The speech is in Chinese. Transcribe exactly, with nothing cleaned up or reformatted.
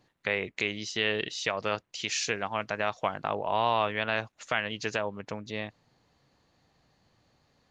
给给一些小的提示，然后让大家恍然大悟，哦，原来犯人一直在我们中间。